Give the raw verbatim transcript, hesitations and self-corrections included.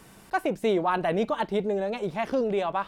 ก็สิบสี่วันแต่นี่ก็อาทิตย์นึงแล้วไงอีกแค่ครึ่งเดียวปะ